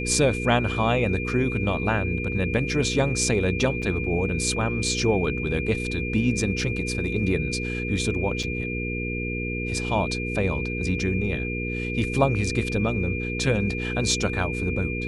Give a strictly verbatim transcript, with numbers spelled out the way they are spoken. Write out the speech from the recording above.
Surf ran high and the crew could not land, but an adventurous young sailor jumped overboard and swam shoreward with a gift of beads and trinkets for the Indians who stood watching him. His heart failed as he drew near. He flung his gift among them, turned, and struck out for the boat.